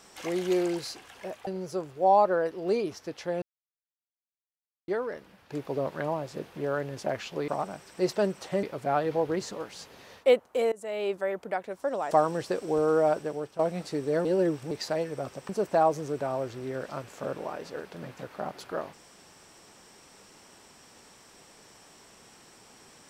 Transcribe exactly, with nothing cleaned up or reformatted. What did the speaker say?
We use tons of water at least to transfer urine. People don't realize that urine is actually a product. They spend ten a valuable resource. It is a very productive fertilizer. Farmers that we're, uh, that we're talking to, they're really, really excited about the tens of thousands of dollars a year on fertilizer to make their crops grow.